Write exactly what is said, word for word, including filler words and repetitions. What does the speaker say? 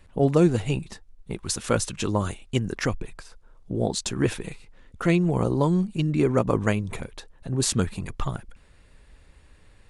Although the heat, it was the first of July in the tropics, was terrific, Crane wore a long India rubber raincoat and was smoking a pipe.